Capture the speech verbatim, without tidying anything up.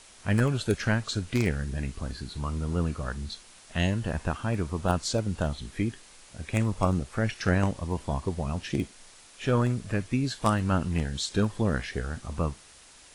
I noticed the tracks of deer in many places among the lily gardens, and at the height of about seven thousand feet, I came upon the fresh trail of a flock of wild sheep, showing that these fine mountaineers still flourish here above